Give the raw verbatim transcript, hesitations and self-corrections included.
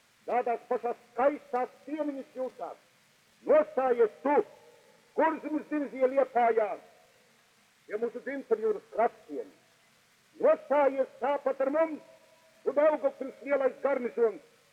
Tādās pašās skaistās piemiņas jūtās. Nostājies tu, Kurzemes divīzija Liepājās, ja mūsu dzimtajūras krastiem. Nostājies tāpat ar mums, un Daugavpils lielais garnizons,